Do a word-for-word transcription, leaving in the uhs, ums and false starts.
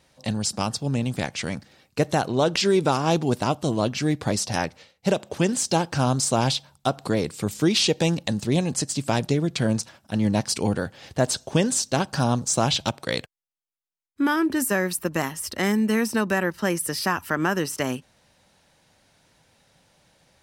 and responsible manufacturing. Get that luxury vibe without the luxury price tag. Hit up quince.com slash upgrade for free shipping and three sixty-five day returns on your next order. That's quince.com slash upgrade. Mom deserves the best, and there's no better place to shop for Mother's Day